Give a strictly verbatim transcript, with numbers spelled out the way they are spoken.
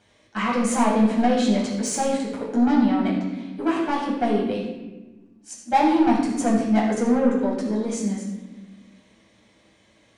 I had inside information that it was safe to put the money on it. You act like a baby. Then he muttered something that was inaudible to the listeners.